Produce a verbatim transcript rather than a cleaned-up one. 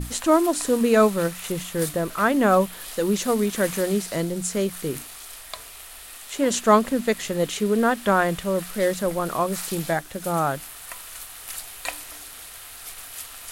The storm will soon be over, she assured them. I know that we shall reach our journey's end in safety. She had a strong conviction that she would not die until her prayers had won Augustine back to God.